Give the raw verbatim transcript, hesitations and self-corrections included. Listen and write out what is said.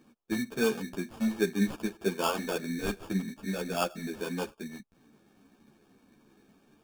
Bitte ist es diese wichtigste Wahl bei den Mädchen im Kindergarten besonders beliebt.